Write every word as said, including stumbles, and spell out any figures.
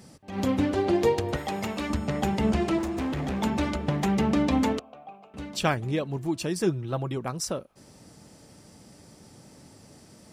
Trải nghiệm một vụ cháy rừng là một điều đáng sợ.